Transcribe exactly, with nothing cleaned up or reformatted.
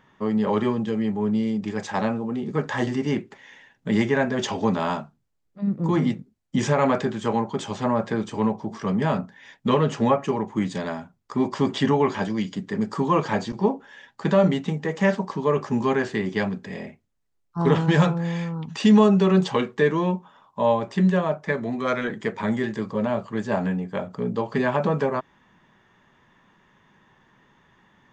너희니 어려운 점이 뭐니, 네가 잘하는 거 뭐니, 이걸 다 일일이 얘기를 한 다음에 적어놔. 음, 음, 그 이, 음. 이 사람한테도 적어놓고 저 사람한테도 적어놓고 그러면 너는 종합적으로 보이잖아. 그, 그 기록을 가지고 있기 때문에 그걸 가지고 그 다음 미팅 때 계속 그거를 근거로 해서 얘기하면 돼. 그러면 아, 팀원들은 절대로 어, 팀장한테 뭔가를 이렇게 반기를 들거나 그러지 않으니까 그 너 그냥 하던 대로